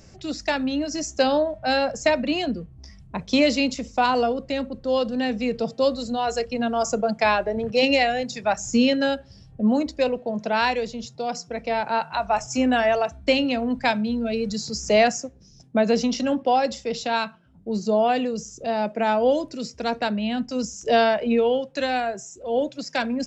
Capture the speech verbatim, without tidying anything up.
Os caminhos estão uh, se abrindo. Aqui a gente fala o tempo todo, né, Vitor? Todos nós aqui na nossa bancada, ninguém é anti-vacina, muito pelo contrário, a gente torce para que a, a, a vacina ela tenha um caminho aí de sucesso, mas a gente não pode fechar os olhos uh, para outros tratamentos uh, e outras, outros caminhos